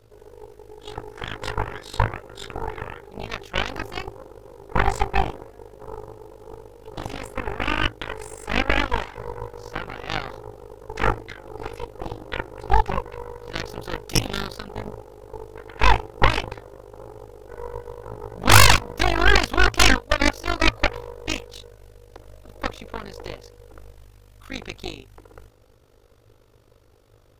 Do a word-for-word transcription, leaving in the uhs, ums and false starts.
Creepy key.